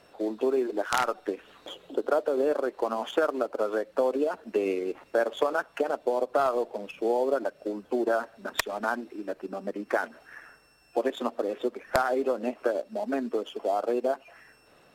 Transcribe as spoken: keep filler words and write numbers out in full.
cultura y de las artes. Se trata de reconocer la trayectoria de personas que han aportado con su obra la cultura nacional y latinoamericana. Por eso nos pareció que Jairo, en este momento de su carrera,